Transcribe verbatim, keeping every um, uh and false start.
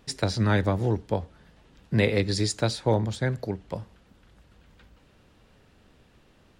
Estas naiva vulpo, ne existas homo sen kulpo.